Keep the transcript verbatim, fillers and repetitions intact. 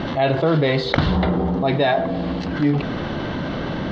at a third base, like that, you